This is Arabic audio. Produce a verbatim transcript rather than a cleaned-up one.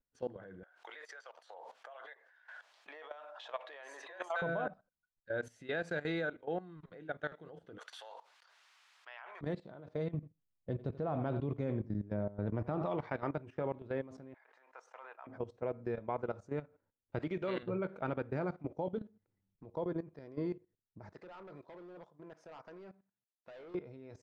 اقتصاد وحيد كليه سياسه واقتصاد. تعرف ليه؟ ليه بقى؟ عشان يعني السياسه السياسه هي الام ان لم تكن اخت الاقتصاد. ما يا عم ماشي انا فاهم، انت بتلعب معاك دور جامد. ال- ما انت عندك اقول لك حاجه، عندك مشكله برضو زي مثلا ايه حته انت استيراد القمح واستيراد بعض الاغذيه، هتيجي الدوله تقول امم لك انا بديها لك مقابل مقابل انت يعني ايه، بعد كده عندك مقابل ان انا باخد منك سلعه ثانيه، فايه هي